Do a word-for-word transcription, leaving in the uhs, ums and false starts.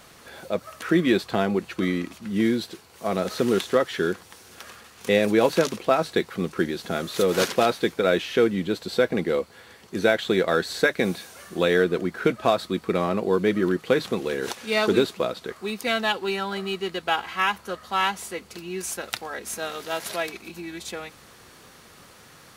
a previous time which we used on a similar structure, and we also have the plastic from the previous time. So that plastic that I showed you just a second ago is actually our second layer that we could possibly put on, or maybe a replacement layer yeah, for we, this plastic. We found out we only needed about half the plastic to use it for it, so that's why he was showing.